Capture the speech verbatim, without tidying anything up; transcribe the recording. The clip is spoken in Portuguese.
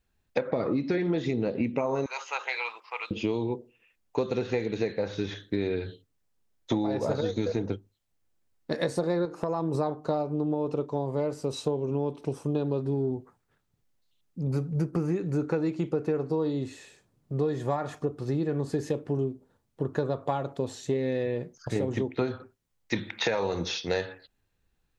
Epá, então imagina, e para além dessa regra do fora de jogo, que outras regras é que achas que Epá, tu essa, achas que o re- centro. essa regra que falámos há bocado numa outra conversa sobre no outro telefonema do, de, de, pedir, de cada equipa ter dois, dois V A Rs para pedir, eu não sei se é por, por cada parte ou se é, ou se é Sim, o tipo, jogo. dois- tipo challenge, né?